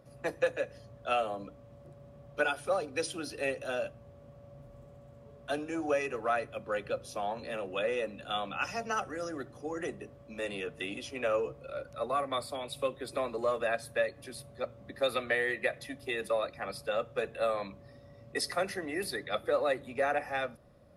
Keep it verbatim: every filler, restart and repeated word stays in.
um, but I felt like this was a, a, a new way to write a breakup song in a way. And um, I have not really recorded many of these. You know, a, a lot of my songs focused on the love aspect just because I'm married, got two kids, all that kind of stuff. But um, it's country music. I felt like you got to have